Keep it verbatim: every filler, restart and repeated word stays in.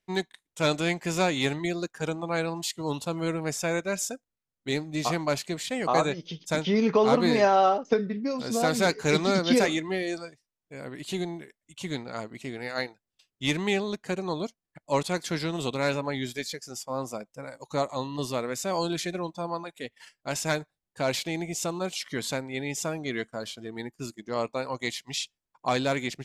günlük tanıdığın kıza yirmi yıllık karından ayrılmış gibi unutamıyorum vesaire dersen benim A- diyeceğim başka bir şey yok. Abi Hadi iki, sen iki yıllık olur mu abi ya? Sen bilmiyor musun sen mesela abi? İki, karını iki mesela yıl. yirmi yıl abi iki gün iki gün abi iki gün aynı. yirmi yıllık karın olur. Ortak çocuğunuz olur. Her zaman yüzleşeceksiniz falan zaten. O kadar anınız var vesaire. Öyle şeyler unutamam ki. Ya sen karşına yeni insanlar çıkıyor. Sen yeni insan geliyor karşına diyelim. Yeni kız gidiyor. Aradan o geçmiş. Aylar geçmiş.